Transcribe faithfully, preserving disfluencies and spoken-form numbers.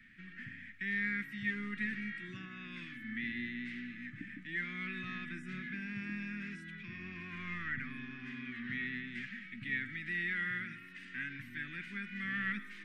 If you didn't love me, your love is the best part of me. Give me the earth and fill it with mirth.